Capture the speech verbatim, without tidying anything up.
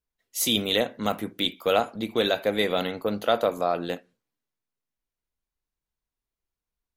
Simile, ma più piccola, di quella che avevano incontrato a valle.